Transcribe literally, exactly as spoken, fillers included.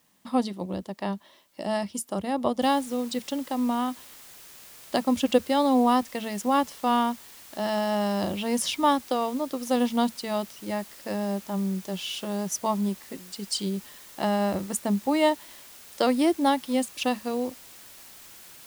Chodzi w ogóle taka, e, historia, bo od razu dziewczynka ma taką przyczepioną łatkę, że jest łatwa, e, że jest szmatą, no to w zależności od jak e, tam też e, słownik dzieci e, występuje, to jednak jest przechył